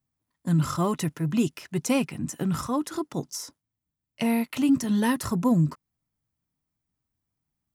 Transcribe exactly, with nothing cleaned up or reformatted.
Een groter publiek betekent een grotere pot. Er klinkt een luid gebonk.